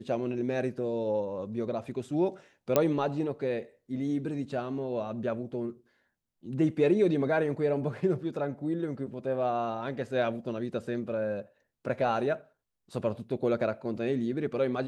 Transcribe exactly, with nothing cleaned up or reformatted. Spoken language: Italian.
diciamo, nel merito biografico suo, però immagino che i libri, diciamo, abbia avuto un- dei periodi magari in cui era un pochino più tranquillo, in cui poteva, anche se ha avuto una vita sempre precaria, soprattutto quella che racconta nei libri, però immagino